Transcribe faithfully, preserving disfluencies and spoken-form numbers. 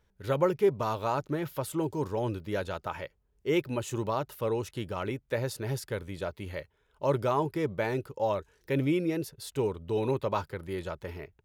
Rubber کے باغات میں فصلوں کو روند دیا جاتا ہے، ایک مشروبات فروش کی گاڑی تہس نہس کر دی جاتی ہے اور گاؤں کے بینک اور کنوینئنس اسٹور دونوں تباہ کر دیے جاتے ہیں۔